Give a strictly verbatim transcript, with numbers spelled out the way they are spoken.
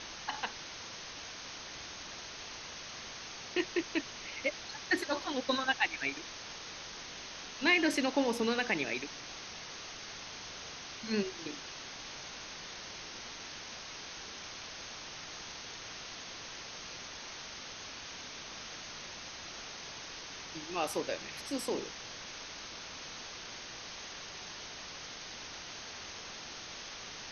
え、私の子もその中にはいる？同い年の子もその中にはいる？うん。まあそうだよね。普通そうよ。